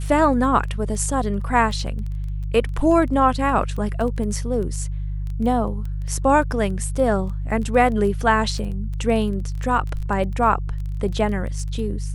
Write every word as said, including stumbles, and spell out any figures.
fell not with a sudden crashing, it poured not out like open sluice, no, sparkling still and redly flashing, drained drop by drop the generous juice.